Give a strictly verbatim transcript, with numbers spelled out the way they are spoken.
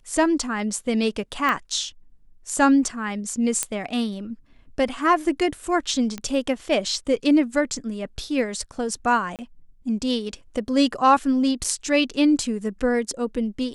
Sometimes they make a catch, sometimes miss their aim, but have the good fortune to take a fish that inadvertently appears close by. Indeed, the bleak often leaps straight into the bird's open beak.